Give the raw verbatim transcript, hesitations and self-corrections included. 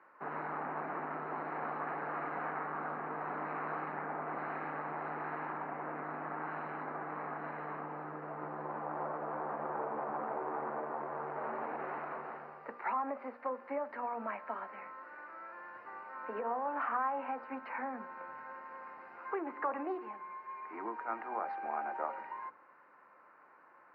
The promise is fulfilled, Toro, my father. The Old High has returned. We must go to meet him. He will come to us, Moana, daughter.